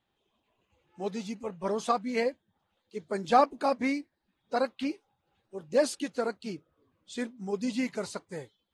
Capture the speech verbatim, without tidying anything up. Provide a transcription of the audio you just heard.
मोदी जी पर भरोसा भी है कि पंजाब का भी तरक्की और देश की तरक्की सिर्फ मोदी जी कर सकते हैं।